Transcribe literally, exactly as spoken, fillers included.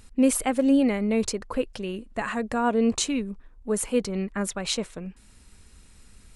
Miss Evelina noted quickly that her garden, too, was hidden as by chiffon.